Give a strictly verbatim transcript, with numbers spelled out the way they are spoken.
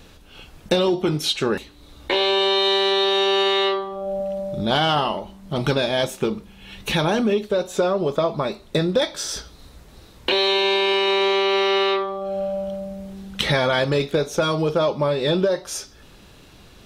an open string. Now I'm going to ask them, can I make that sound without my index? Can I make that sound without my index?